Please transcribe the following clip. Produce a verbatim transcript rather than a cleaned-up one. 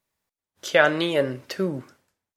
Ceann Níos, two